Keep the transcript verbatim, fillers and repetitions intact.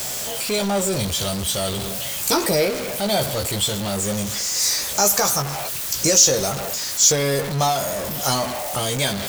כי המאזינים שלנו שאלו. אוקיי. אני אוהב פרקים של מאזינים. אז ככה, יש שאלה, שהעניין,